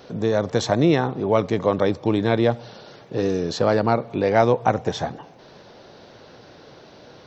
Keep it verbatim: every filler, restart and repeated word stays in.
de artesanía, igual que con Raíz Culinaria, eh, se va a llamar Legado Artesano.